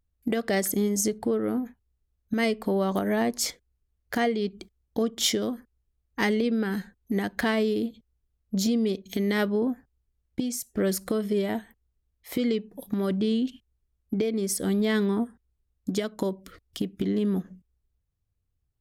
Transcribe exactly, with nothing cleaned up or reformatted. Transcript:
Dorcas Inzikuro, Michael Wakorach, Khalid Aucho, Halima Nakai, Jimmy Enabu, Peace Proscovia, Philip Omodi, Dennis Onyango, Jacob Kiplimo.